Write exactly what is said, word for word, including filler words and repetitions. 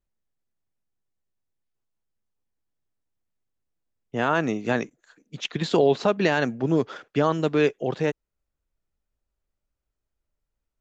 Yani yani içgüdüsü olsa bile yani bunu bir anda böyle ortaya